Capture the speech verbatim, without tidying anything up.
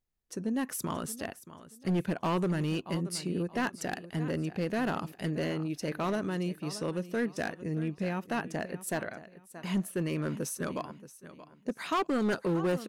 to the next smallest debt. And you put all the money into that debt, and then you pay that off. And then you take all that money if you still have a third debt, and then you pay off that debt, et cetera. Hence the name of the snowball. The problem with